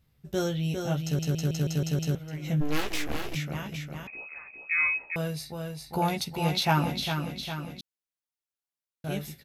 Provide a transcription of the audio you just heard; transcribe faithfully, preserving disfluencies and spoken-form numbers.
ability of him naturally was was going to be a challenge. If